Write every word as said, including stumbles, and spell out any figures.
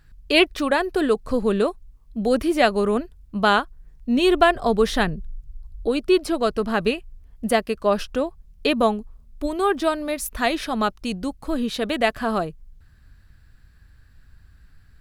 এর চূড়ান্ত লক্ষ্য হল বোধিজাগরণ বা নির্বাণ অবসান, ঐতিহ্যগতভাবে, যাকে কষ্ট এবং পুনর্জন্মের স্থায়ী সমাপ্তি দুঃখ হিসাবে দেখা হয়।